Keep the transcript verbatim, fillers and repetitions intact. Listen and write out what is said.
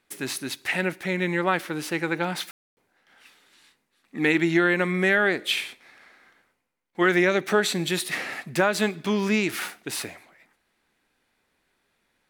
this, this pen of pain in your life for the sake of the gospel. Maybe you're in a marriage where the other person just doesn't believe the same way.